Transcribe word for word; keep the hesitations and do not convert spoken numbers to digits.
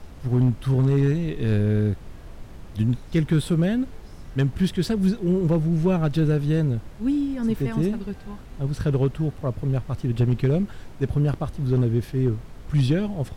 pour une tournée euh, d'une quelques semaines, même plus que ça. Vous, on, on va vous voir à Jazz à Vienne. Oui, en effet, été. On sera de retour. Ah, vous serez de retour pour la première partie de Jamie Cullum. Des premières parties, vous en avez fait euh, plusieurs en France.